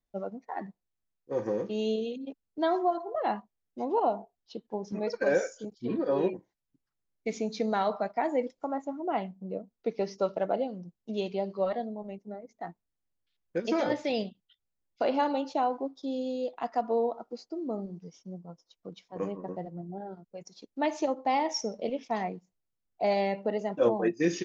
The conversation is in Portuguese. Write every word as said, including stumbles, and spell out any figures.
tô bagunçada. Uhum. E não vou arrumar. Não vou. Tipo, se meu esposo É, se sentir, não. se sentir mal com a casa, ele que começa a arrumar, entendeu? Porque eu estou trabalhando. E ele agora, no momento, não está. Então, Exato. assim, foi realmente algo que acabou acostumando esse negócio, tipo, de fazer Uhum. café da manhã, coisa do tipo. Mas se eu peço, ele faz. É, por exemplo, Não, mas ontem. esse